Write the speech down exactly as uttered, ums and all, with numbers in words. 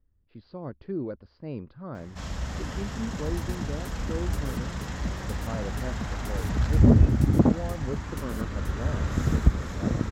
She saw, too, at the same time, the dinky blazing gas-stove burner, the pile of heft that was hidden, the one which the burner had left.